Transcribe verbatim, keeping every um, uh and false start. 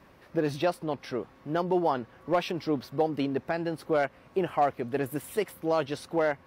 That is just not true. Number one, Russian troops bombed the Independence Square in Kharkiv. That is the sixth largest square